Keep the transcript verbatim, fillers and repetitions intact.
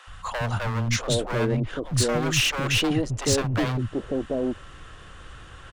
call her untrustworthy, until you're sure she has disobeyed.